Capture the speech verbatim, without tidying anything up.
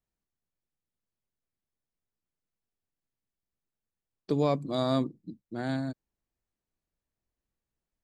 तो वो आप आ, मैं